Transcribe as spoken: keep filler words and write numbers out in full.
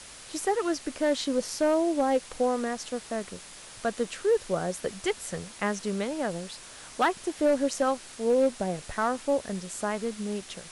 She said it was because she was so like poor Master Frederick, but the truth was that Dixon, as do many others, liked to feel herself ruled by a powerful and decided nature.